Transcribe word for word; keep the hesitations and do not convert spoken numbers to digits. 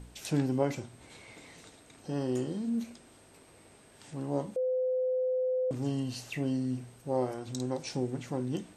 to the motor. And we want these three wires, and we're not sure which one yet.